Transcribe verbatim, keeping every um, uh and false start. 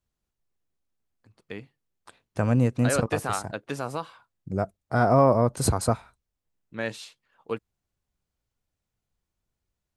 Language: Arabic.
انت ايه؟ تمانية اتنين ايوه سبعة التسعة، تسعة التسعة صح. لا اه اه اه تسعة صح. ماشي. قلت